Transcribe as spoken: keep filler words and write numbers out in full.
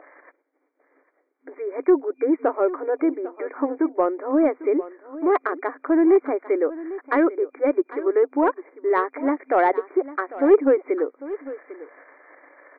যিহেতু গোটেই চহৰখনতে বিদ্যুৎ সংযোগ বন্ধ হৈ আছিল, মই আকাশখনলৈ চাইছিলো আৰু এতিয়া দেখিবলৈ পোৱা লাখ লাখ তৰা দেখি আচৰিত হৈছিলো।